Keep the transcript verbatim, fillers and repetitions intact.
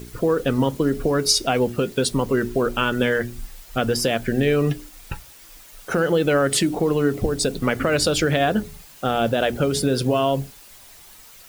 report and monthly reports. I will put this monthly report on there uh, this afternoon. Currently, there are two quarterly reports that my predecessor had uh, that I posted as well.